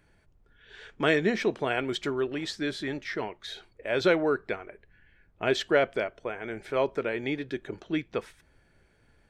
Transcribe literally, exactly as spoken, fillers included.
My initial plan was to release this in chunks as I worked on it. I scrapped that plan and felt that I needed to complete the